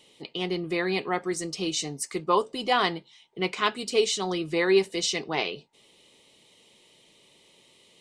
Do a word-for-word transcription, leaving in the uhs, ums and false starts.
and invariant representations could both be done in a computationally very efficient way.